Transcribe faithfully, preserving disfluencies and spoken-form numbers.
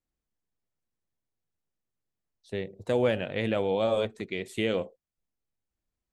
Sí, está buena. Es el abogado este que es ciego.